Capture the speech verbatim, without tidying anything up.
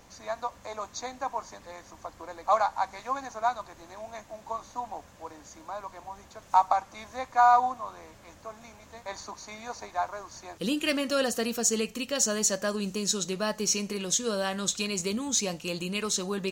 subsidiando el ochenta por ciento de su factura eléctrica. Ahora, aquellos venezolanos que tienen un, un consumo por encima de lo que hemos dicho, a partir de cada uno de estos límites, el subsidio se irá reduciendo. El incremento de las tarifas eléctricas ha desatado intensos debates entre los ciudadanos, quienes denuncian que el dinero se vuelve